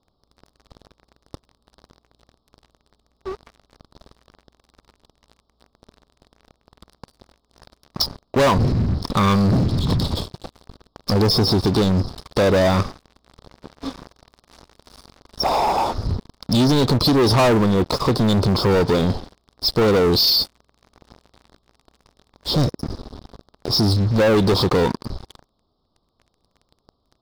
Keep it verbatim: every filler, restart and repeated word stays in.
Well, um, I guess this is the game, but, uh, using a computer is hard when you're clicking uncontrollably. Spoilers. Shit. This is very difficult.